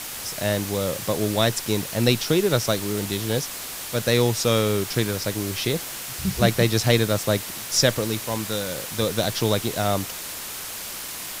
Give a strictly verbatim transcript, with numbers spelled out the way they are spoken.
and were but were white skinned, and they treated us like we were indigenous, but they also treated us like we were shit. Like they just hated us like separately from the the, the actual like um